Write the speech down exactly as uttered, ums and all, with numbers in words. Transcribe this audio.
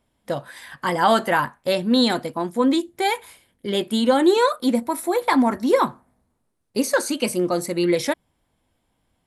A la otra, es mío, te confundiste, le tironeó y después fue y la mordió. Eso sí que es inconcebible. Yo